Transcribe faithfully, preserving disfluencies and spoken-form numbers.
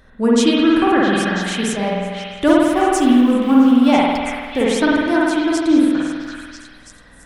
When she had recovered herself, she said, "Don't fancy you have won me yet. There's something else you must do first."